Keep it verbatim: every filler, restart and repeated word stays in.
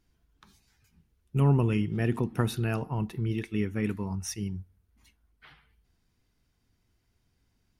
Normally, medical personnel aren't immediately available on scene.